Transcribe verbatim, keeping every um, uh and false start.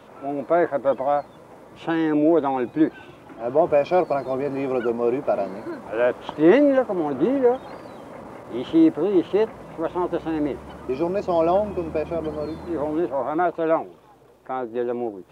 On pêche à peu près cinq mois dans le plus. Un bon pêcheur prend combien de livres de morue par année? La petite ligne, là, comme on dit, là. Ici, est pris, ici, soixante-cinq mille. Les journées sont longues comme pêcheur de morue? Les journées sont vraiment très longues quand il y a de la morue.